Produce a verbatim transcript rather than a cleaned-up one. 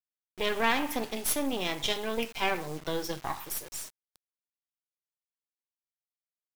Their ranks and insignia generally parallel those of officers.